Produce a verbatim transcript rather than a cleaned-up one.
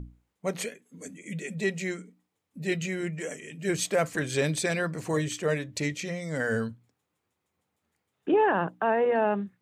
What's did you did you do stuff for Zen Center before you started teaching, or? Yeah, I um,